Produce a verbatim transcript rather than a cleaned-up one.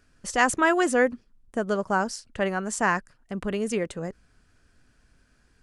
Just ask my wizard, said Little Klaus, treading on the sack and putting his ear to it.